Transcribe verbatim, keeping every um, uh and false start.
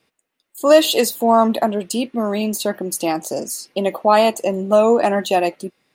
Flysch is formed under deep marine circumstances, in a quiet and low energetic depression.